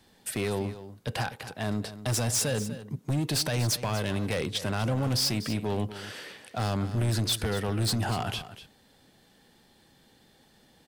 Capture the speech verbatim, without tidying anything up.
feel attacked. And as I said, we need to stay inspired and engaged, and I don't want to see people um, losing spirit or losing heart.